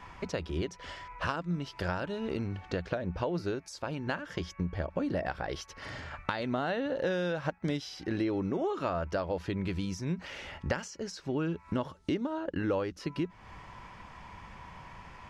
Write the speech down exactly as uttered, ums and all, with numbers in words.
Weiter geht's, haben mich gerade in der kleinen Pause zwei Nachrichten per Eule erreicht. Einmal äh, hat mich Leonora darauf hingewiesen, dass es wohl noch immer Leute gibt,